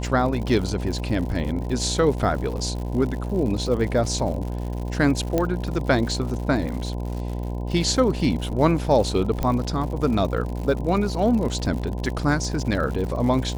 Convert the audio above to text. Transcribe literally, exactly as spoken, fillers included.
Trally gives of his campaign is so fabulous, with the coolness of a Gascon transported to the banks of the Thames. He so heaps one falsehood upon the top of another that one is almost tempted to class his narrative amongst